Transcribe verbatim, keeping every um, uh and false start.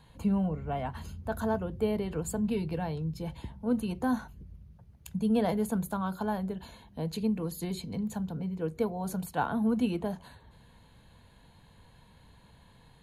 Tiunguraya, the color dere or some gigra inje, Undita. Dingy like some stung color and chicken roast in some time or there was some star, who did it.